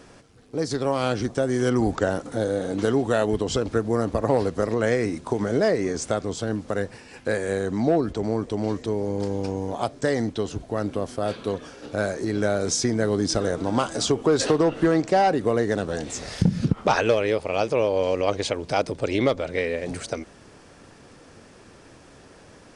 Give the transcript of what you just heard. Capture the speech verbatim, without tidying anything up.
Lei si trova nella città di De Luca, eh, De Luca ha avuto sempre buone parole per lei, come lei è stato sempre eh, molto molto molto attento su quanto ha fatto eh, il sindaco di Salerno, ma su questo doppio incarico lei che ne pensa? Beh, allora io fra l'altro l'ho anche salutato prima perché giustamente